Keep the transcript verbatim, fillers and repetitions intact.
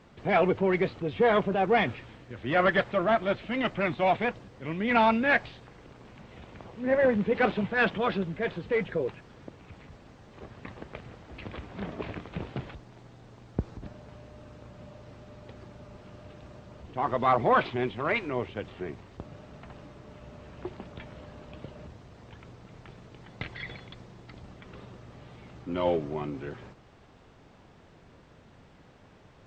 Hell, before he gets to the sheriff for that ranch. If he ever gets the Rattler's fingerprints off it, it'll mean our necks. Maybe we can pick up some fast horses and catch the stagecoach. Talk about horse sense, there ain't no such thing. No wonder.